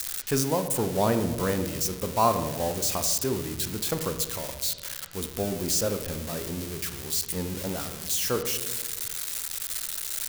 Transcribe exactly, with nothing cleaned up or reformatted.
His love for wine and brandy is at the bottom of all this hostility to the temperance cause, was boldly said of him by individuals in and out of his church.